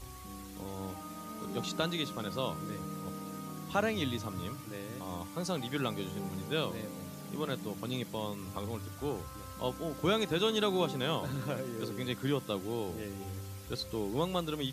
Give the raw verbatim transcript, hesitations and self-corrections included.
어, 역시 딴지 게시판에서 네. 어, 팔행일이삼님 네. 어, 항상 리뷰를 남겨주시는 분인데요. 네. 이번에 또 버닝잇번 방송을 듣고 어, 어, 고향이 대전이라고 하시네요. 예. 그래서 굉장히 그리웠다고. 예, 예. 그래서 또 음악만 들으면